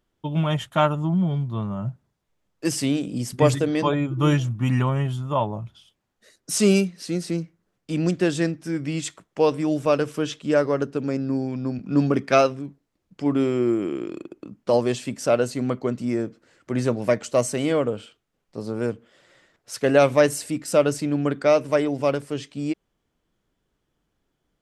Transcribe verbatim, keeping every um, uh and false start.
o mais caro do mundo, não é? Sim, e Dizem que supostamente. foi dois bilhões de dólares. Sim, sim, sim. E muita gente diz que pode levar a fasquia agora também no, no, no mercado por eh, talvez fixar assim uma quantia, por exemplo, vai custar cem euros. Estás a ver? Se calhar vai-se fixar assim no mercado, vai elevar a fasquia